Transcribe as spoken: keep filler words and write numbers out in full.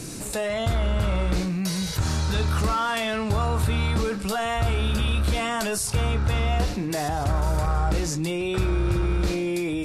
Thing. The crying wolf he would play, he can't escape it now on his knees.